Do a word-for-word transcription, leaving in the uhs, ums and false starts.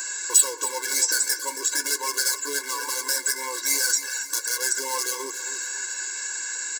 Los automovilistas que el combustible volverá a fluir normalmente en unos días a través de un oleoducto.